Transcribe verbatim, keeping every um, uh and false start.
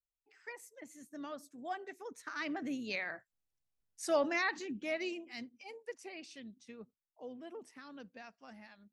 Christmas is the most wonderful time of the year. So imagine getting an invitation to, oh, little town of Bethlehem